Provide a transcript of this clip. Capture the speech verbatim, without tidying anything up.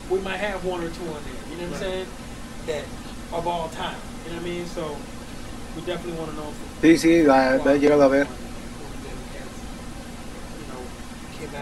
we might have one or two on there, you know what right. I'm saying, that of all time, you know what I mean? So we definitely want to know. Sí, sí, la, la he llegado a ver.